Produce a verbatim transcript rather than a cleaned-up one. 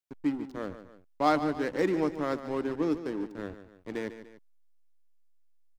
the fee return, five hundred eighty-one times more than real estate return. And then